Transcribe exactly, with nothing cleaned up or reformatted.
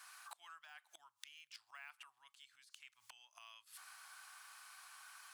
quarterback, or B, draft a rookie who's capable of